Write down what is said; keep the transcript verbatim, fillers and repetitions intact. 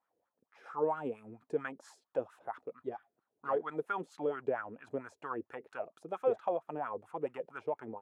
trying to make stuff happen. Yeah. Right, when the film slowed down is when the story picked up. So the first yeah. half an hour before they get to the shopping mall,